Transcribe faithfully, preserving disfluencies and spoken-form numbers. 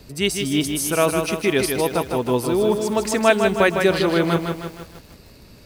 Здесь есть сразу четыре слота под ОЗУ с максимальным поддерживаемым